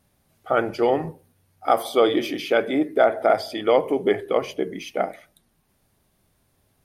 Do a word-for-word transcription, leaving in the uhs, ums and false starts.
پنجم، افزایش شدید در تحصیلات و بهداشت بیشتر.